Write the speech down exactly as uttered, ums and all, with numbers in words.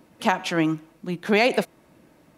capturing, we create the